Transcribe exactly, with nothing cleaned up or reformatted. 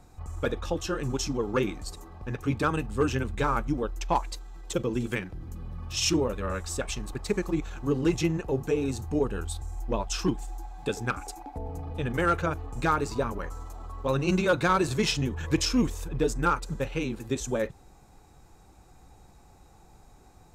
by the culture in which you were raised and the predominant version of God you were taught to believe in. Sure, there are exceptions, but typically religion obeys borders, while truth does not. In America, God is Yahweh, while in India, God is Vishnu. The truth does not behave this way.